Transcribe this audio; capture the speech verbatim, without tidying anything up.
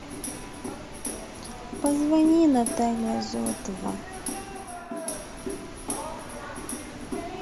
позвони наталья зотова